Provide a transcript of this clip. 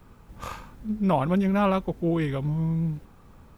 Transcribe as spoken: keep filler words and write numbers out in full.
หนอนมันยังน่ารักกว่ากูอีกอะมึง